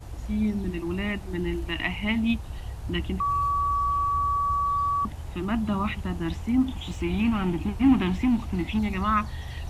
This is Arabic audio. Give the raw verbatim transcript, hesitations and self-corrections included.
كتير من الولاد من الأهالي، لكن في مادة واحدة درسين خصوصيين عند اتنين مدرسين مختلفين يا جماعة،